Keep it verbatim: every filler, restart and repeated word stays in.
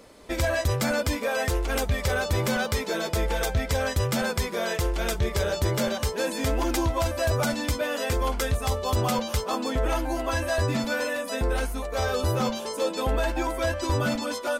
Nesse mundo você vai viver recompensa com mal. Amo branco, mas a diferença entre açúcar e o sal. Sou tão médio feito, mas mosca